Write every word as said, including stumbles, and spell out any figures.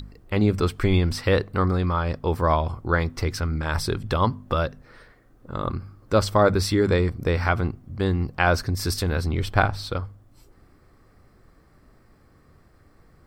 any of those premiums hit, normally my overall rank takes a massive dump, but um, thus far this year they, they haven't been as consistent as in years past. So